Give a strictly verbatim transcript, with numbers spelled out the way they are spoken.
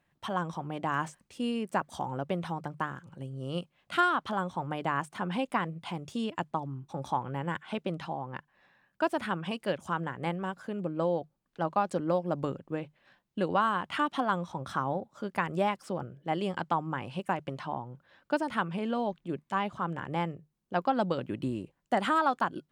พลังของไมดัสที่จับของแล้วเป็นทองต่างๆอะไรอย่างนี้ถ้าพลังของไมดัสทำให้การแทนที่อะตอมของของนั้นอ่ะให้เป็นทองอ่ะก็จะทำให้เกิดความหนาแน่นมากขึ้นบนโลกแล้วก็จนโลกระเบิดเว้ยหรือว่าถ้าพลังของเขาคือการแยกส่วนและเรียงอะตอมใหม่ให้กลายเป็นทองก็จะทำให้โลกหยุดใต้ความหนาแน่นแล้วก็ระเบิดอยู่ดีแต่ถ้าเราตัด